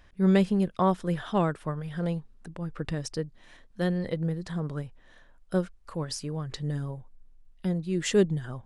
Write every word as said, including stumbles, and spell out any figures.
"You're making it awfully hard for me, honey," the boy protested, then admitted humbly, "Of course you want to know. And you should know.